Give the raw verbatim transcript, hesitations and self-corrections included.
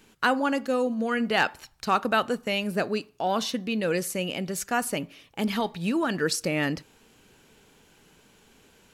I want to go more in depth, talk about the things that we all should be noticing and discussing, and help you understand